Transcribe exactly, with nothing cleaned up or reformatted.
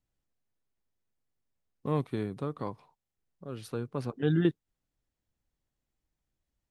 Ok, d'accord. Ah, je savais pas ça. Mais lui,